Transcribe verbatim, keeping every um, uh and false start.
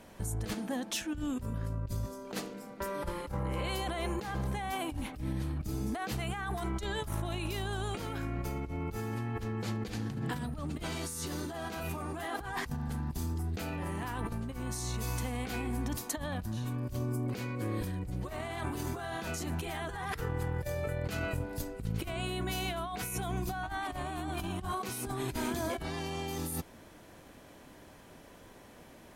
Still the truth. It ain't nothing, nothing I won't do for you. I will miss your love forever. I will miss your tender touch. When we were together, you gave me all so much. It's